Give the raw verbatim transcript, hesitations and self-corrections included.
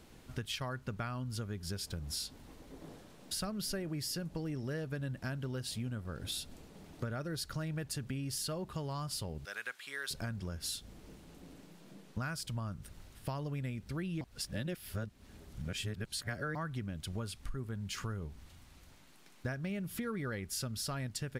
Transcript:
that chart the bounds of existence. Some say we simply live in an endless universe, but others claim it to be so colossal that it appears endless. Last month, following a three-year argument was proven true. That may infuriate some scientific